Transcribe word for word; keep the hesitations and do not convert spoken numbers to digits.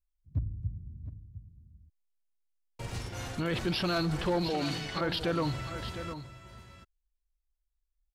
Ich bin schon an dem Turm oben. Halt Stellung. Halt Stellung.